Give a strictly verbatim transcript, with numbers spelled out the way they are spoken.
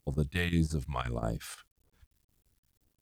all the days of my life.